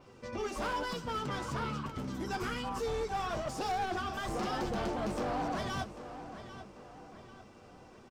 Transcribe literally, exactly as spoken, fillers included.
Who is always by my side. He's a mighty God, serve on my side.